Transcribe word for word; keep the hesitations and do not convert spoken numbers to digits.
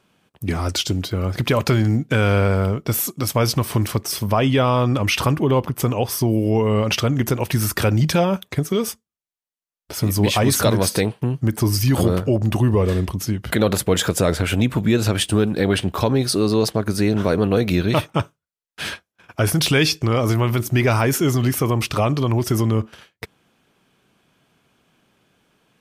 Ja, das stimmt, ja. Es gibt ja auch dann, äh, das das weiß ich noch von vor zwei Jahren, am Strandurlaub gibt's dann auch so, äh, an Stränden gibt's dann oft dieses Granita, kennst du das? Das sind so ich Eis muss gerade was denken. Mit so Sirup oben drüber dann im Prinzip. Genau, das wollte ich gerade sagen. Das habe ich schon nie probiert, das habe ich nur in irgendwelchen Comics oder sowas mal gesehen, war immer neugierig. Also ist nicht schlecht, ne? Also ich meine, wenn es mega heiß ist und du liegst da so am Strand und dann holst du dir so eine